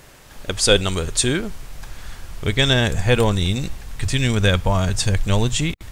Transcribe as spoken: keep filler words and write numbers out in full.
episode number two. We're going to head on in, continuing with our biotechnology,